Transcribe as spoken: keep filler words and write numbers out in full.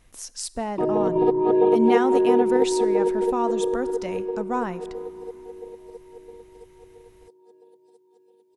sped on, and now the anniversary of her father's birthday arrived.